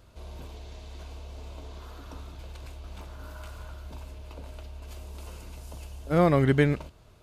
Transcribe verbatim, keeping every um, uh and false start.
Jo, no, kdyby